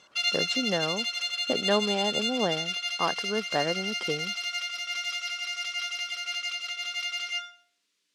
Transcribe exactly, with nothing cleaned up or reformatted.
Don't you know that no man in the land ought to live better than the king?